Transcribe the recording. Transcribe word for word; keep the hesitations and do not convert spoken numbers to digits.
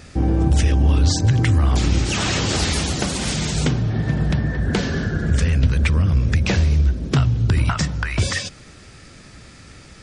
There was the drum. Then the drum became a beat. A beat.